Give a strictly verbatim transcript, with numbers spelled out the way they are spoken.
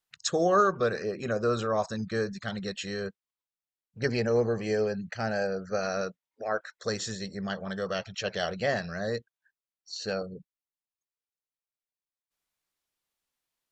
tour, but it, you know, those are often good to kind of get you, give you an overview and kind of uh, mark places that you might want to go back and check out again, right? So